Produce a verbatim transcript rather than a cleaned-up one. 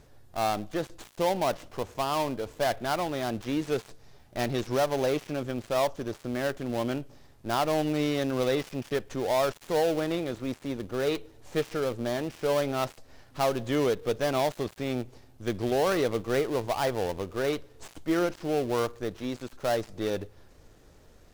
Um, just so much profound effect, not only on Jesus and his revelation of himself to the Samaritan woman, not only in relationship to our soul winning as we see the great fisher of men showing us how to do it, but then also seeing the glory of a great revival, of a great spiritual work that Jesus Christ did